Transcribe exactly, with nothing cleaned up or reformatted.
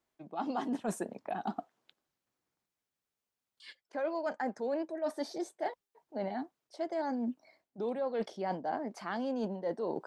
만들었으니까. 결국은 아니 돈 플러스 시스템? 그냥 최대한 노력을 기한다. 장인인데도